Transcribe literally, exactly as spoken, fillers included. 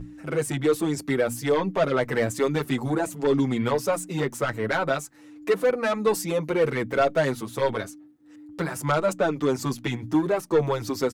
Recibió su inspiración para la creación de figuras voluminosas y exageradas que Fernando siempre retrata en sus obras, plasmadas tanto en sus pinturas como en sus